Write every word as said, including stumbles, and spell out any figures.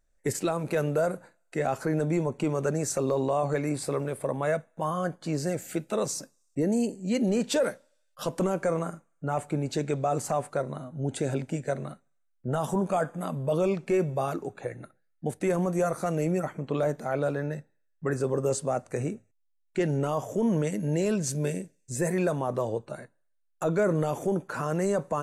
इस्लाम के अंदर के आखिरी नबी मक्की मदनी सल्लल्लाहु अलैहि वसल्लम ने फरमाया पांच चीजें फितरत से, यानी ये नेचर है। खतना करना, नाफ के नीचे के बाल साफ करना, मूछें हल्की करना, नाखून काटना, बगल के बाल उखेड़ना। मुफ्ती अहमद यार खान नईमी रहमतुल्लाह तआला अलैह ने बड़ी जबरदस्त बात कही कि नाखून में, नेल्स में जहरीला मादा होता है। अगर नाखून खाने या